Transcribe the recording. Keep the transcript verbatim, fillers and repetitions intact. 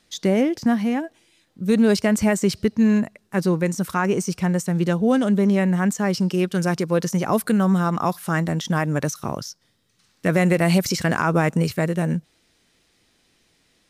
stellt nachher, würden wir euch ganz herzlich bitten, also wenn es eine Frage ist, ich kann das dann wiederholen und wenn ihr ein Handzeichen gebt und sagt, ihr wollt es nicht aufgenommen haben, auch fein, dann schneiden wir das raus. Da werden wir dann heftig dran arbeiten. Ich werde dann